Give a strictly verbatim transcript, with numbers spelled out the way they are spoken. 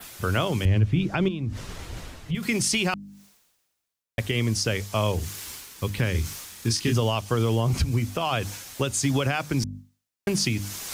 For no, man. If he, I mean, you can see how that game and say, oh, okay, this kid's a lot further along than we thought. Let's see what happens.